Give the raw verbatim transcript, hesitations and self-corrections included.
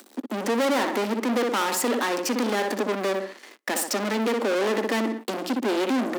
ഇതുവരെ അദ്ദേഹത്തിന്റെ പാഴ്സൽ അയച്ചിട്ടില്ലാത്തത് കൊണ്ട് കസ്റ്റമറിന്റെ കോൾ എടുക്കാൻ എനിക്ക് പേടിയുണ്ട്.